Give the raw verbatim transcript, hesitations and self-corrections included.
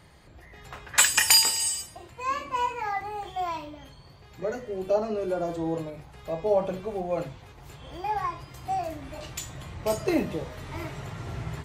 ഇവിടെ കൂട്ടാനൊന്നും ഇല്ലടാ ചോറിന്. പപ്പ ഹോട്ടലിലേക്ക് പോവാണ്. പത്ത് മിനിറ്റോ?